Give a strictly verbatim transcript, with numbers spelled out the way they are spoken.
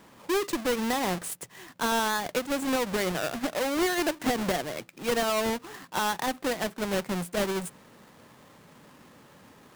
who to bring next, uh, it was a no-brainer. We're in a pandemic, you know. Uh, after African American Studies